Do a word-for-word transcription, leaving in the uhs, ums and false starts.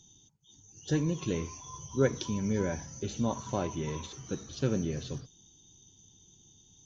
Technically, breaking a mirror is not five years, but seven years of